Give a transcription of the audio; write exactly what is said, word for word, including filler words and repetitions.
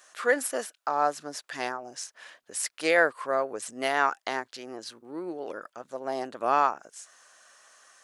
Princess Ozma's palace. The Scarecrow was now acting as ruler of the land of Oz.